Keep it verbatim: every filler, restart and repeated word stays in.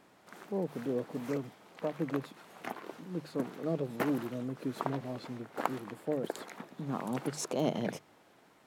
What I could do, I could um, probably get, make some, a lot of wood, you know, make you a small house in the, in the forest. No, I'll be scared.